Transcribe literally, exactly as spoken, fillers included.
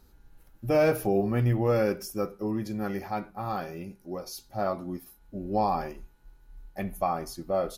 Therefore, many words that originally had I were spelled with Y, and vice versa.